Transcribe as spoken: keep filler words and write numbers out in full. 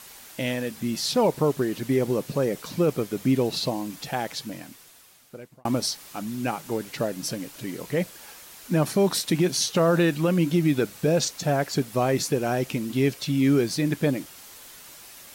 And it'd be so appropriate to be able to play a clip of the Beatles song Taxman. But I promise I'm not going to try and sing it to you, okay? Now, folks, to get started, let me give you the best tax advice that I can give to you as independent